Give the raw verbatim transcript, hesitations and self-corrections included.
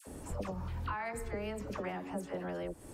So our experience with RAMP has been really